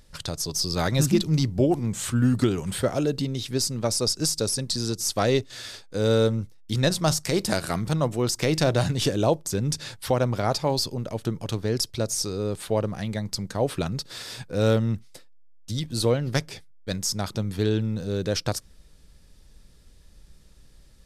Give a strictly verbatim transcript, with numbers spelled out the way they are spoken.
hat sozusagen. Mhm. Es geht um die Bodenflügel und für alle, die nicht wissen, was das ist, das sind diese zwei, ähm, ich nenne es mal Skaterrampen, obwohl Skater da nicht erlaubt sind, vor dem Rathaus und auf dem Otto-Wels-Platz äh, vor dem Eingang zum Kaufland. Ähm, die sollen weg, wenn es nach dem Willen äh, der Stadt